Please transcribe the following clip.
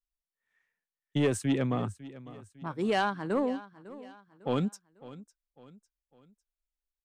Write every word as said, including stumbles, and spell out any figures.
Hier ist wie immer Maria, hallo. Und? Und? Und? Und?